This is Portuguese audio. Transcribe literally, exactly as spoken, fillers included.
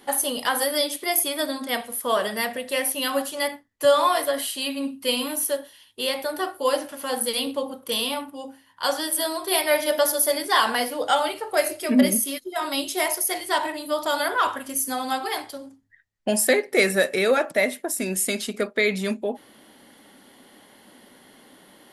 Assim, às vezes a gente precisa de um tempo fora, né? Porque assim, a rotina é tão exaustiva, intensa e é tanta coisa pra fazer em pouco tempo. Às vezes eu não tenho energia pra socializar, mas o- a única coisa que eu Uhum. preciso realmente é socializar pra mim voltar ao normal, porque senão eu não aguento. Com certeza. Eu até, tipo assim, senti que eu perdi um pouco